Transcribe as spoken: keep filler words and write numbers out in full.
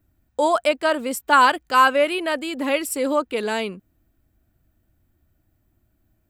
ओ एकर विस्तार कावेरी नदी धरि सेहो कयलनि।